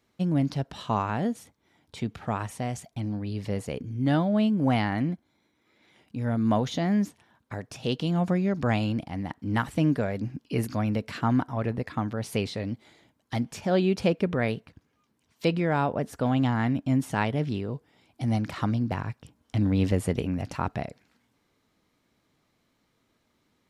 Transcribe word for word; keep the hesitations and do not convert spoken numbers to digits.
when to pause, to process, and revisit. Knowing when your emotions are taking over your brain and that nothing good is going to come out of the conversation until you take a break, figure out what's going on inside of you, and then coming back and revisiting the topic.